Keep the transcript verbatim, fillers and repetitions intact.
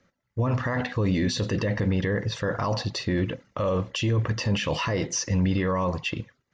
One practical use of the decameter is for altitude of geopotential heights in meteorology.